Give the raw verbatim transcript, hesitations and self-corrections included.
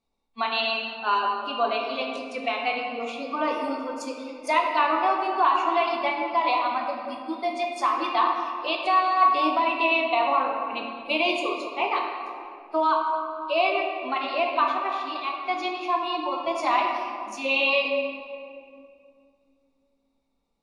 মানে কি বলে ইলেকট্রিক যে ব্যাটারিগুলো সেগুলো ইউজ হচ্ছে, যার কারণেও কিন্তু আসলে ইদানিংকালে আমাদের বিদ্যুতের যে চাহিদা এটা ডে বাই ডে ব্যবহার মানে বেড়েই চলছে, তাই না? তো এর মানে এর পাশাপাশি একটা জিনিস আমি বলতে চাই যে